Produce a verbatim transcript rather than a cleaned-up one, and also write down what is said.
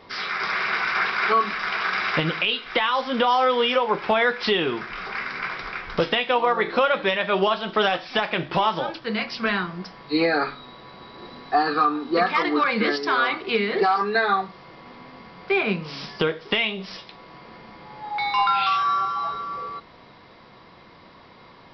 Um, An eight thousand dollar lead over player two. But think of where we could have been if it wasn't for that second puzzle. The next round. Yeah. As um, yeah. The category this time is. Got them now. Things. Th things.